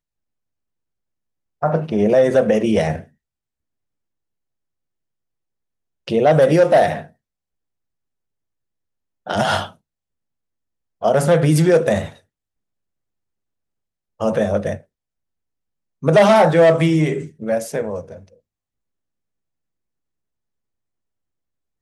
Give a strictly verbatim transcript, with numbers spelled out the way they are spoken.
हाँ तो केला इज अ बेरी है। केला बेरी होता है। आह, और उसमें बीज भी होते हैं। होते हैं होते हैं। मतलब हाँ, जो अभी वैसे वो होते हैं तो।